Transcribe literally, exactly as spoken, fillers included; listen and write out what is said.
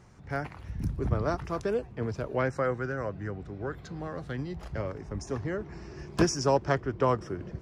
pack with my laptop in it, and with that Wi-Fi over there, I'll be able to work tomorrow if I need, uh, if I'm still here. This is all packed with dog food.